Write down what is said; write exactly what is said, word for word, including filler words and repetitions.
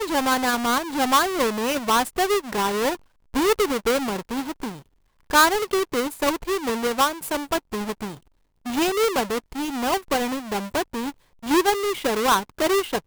જમાનામાં જમાઈઓને વાસ્તવિક ગાયો ભેટ રૂપે મળતી હતી, કારણ કે તે સૌથી મૂલ્યવાન સંપત્તિ હતી, જેની મદદથી નવપરિણીત દંપતી જીવનની શરૂઆત કરી શકતા